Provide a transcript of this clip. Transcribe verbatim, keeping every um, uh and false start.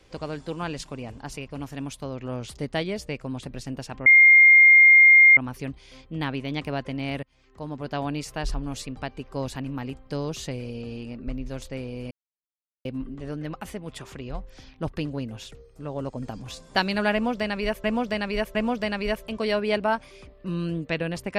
tocado el turno al Escorial, así que conoceremos todos los detalles de cómo se presenta esa programación navideña que va a tener como protagonistas a unos simpáticos animalitos eh, venidos de, de donde hace mucho frío, los pingüinos. Luego lo contamos. También hablaremos de Navidad, de Navidad, de Navidad en Collado Villalba, mmm, pero en este caso